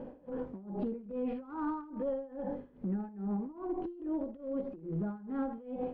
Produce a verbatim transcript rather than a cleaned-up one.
Ont-ils des jambes? Non, non, mon petit lourdeau, s'ils en avaient,